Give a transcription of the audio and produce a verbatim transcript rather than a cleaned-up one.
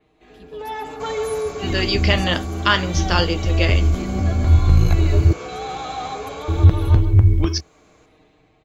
And you can uninstall it again.